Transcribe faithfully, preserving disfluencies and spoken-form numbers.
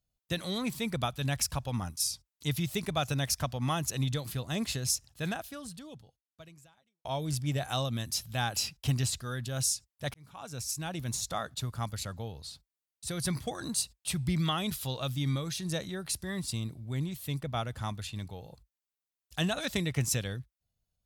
then only think about the next couple months. If you think about the next couple months and you don't feel anxious, then that feels doable. But anxiety will always be the element that can discourage us, that can cause us to not even start to accomplish our goals. So it's important to be mindful of the emotions that you're experiencing when you think about accomplishing a goal. Another thing to consider